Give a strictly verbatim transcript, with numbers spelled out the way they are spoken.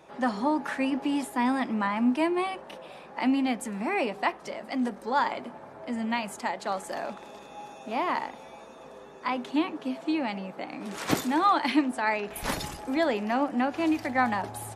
The whole creepy silent mime gimmick, I mean, it's very effective, and the blood is a nice touch also. Yeah, I can't give you anything. No, I'm sorry. Really, no, no candy for grown-ups.